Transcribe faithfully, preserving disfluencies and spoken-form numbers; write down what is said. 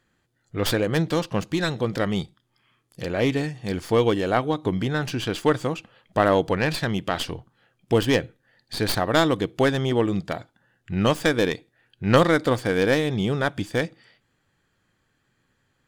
Los elementos conspiran contra mí. El aire, el fuego y el agua combinan sus esfuerzos para oponerse a mi paso. Pues bien, se sabrá lo que puede mi voluntad. No cederé, no retrocederé ni un ápice,